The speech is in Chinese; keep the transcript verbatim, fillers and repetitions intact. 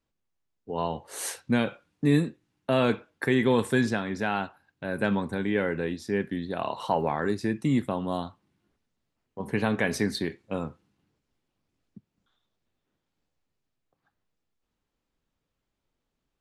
哇哦，那您呃可以跟我分享一下呃在蒙特利尔的一些比较好玩儿的一些地方吗？我非常感兴趣。嗯